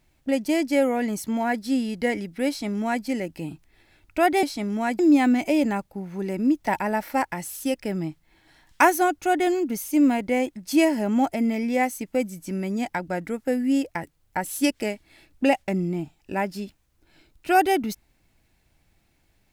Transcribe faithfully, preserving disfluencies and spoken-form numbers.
kple J J Rawlings mɔa dzi yi ɖe Liberation mɔa dzi le Gɛn. Trɔ ɖe Liberation mɔa dzi miame eye nàku ʋu le mita alafa asieke me. Azɔ trɔ ɖe nuɖusime ɖe dziehemɔ enelia si ƒe didime nye agbadroƒe wi asieke kple ene la dzi. Trɔ ɖe